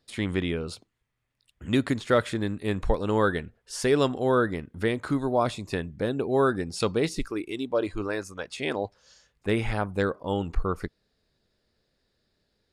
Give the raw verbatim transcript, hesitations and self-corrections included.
stream videos. New construction in, in Portland, Oregon, Salem, Oregon, Vancouver, Washington, Bend, Oregon. So basically anybody who lands on that channel, they have their own perfect